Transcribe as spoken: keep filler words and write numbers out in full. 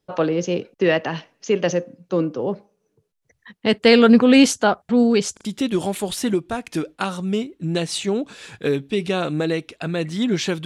poliisityötä, siltä se tuntuu. Että teillä on niinku lista ruuista. De renforcer le pacte armée-nation. Pegah Malek Hamadi, le chef